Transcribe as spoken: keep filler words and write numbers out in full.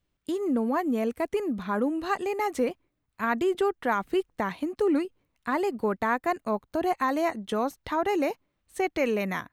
ᱤᱧ ᱱᱚᱶᱟ ᱧᱮᱞ ᱠᱟᱛᱮᱧ ᱵᱷᱟᱹᱲᱩᱢᱵᱷᱟᱜ ᱞᱮᱱᱟ ᱡᱮ ᱟᱹᱰᱤ ᱡᱳᱨ ᱴᱨᱟᱯᱷᱤᱠ ᱛᱟᱦᱮᱱ ᱛᱩᱞᱩᱡ ᱟᱞᱮ ᱜᱚᱴᱟ ᱟᱠᱟᱱ ᱚᱠᱛᱚ ᱨᱮ ᱟᱞᱮᱭᱟᱜ ᱡᱚᱥ ᱴᱷᱟᱶ ᱨᱮᱞᱮ ᱥᱮᱴᱮᱨ ᱞᱮᱱᱟ ᱾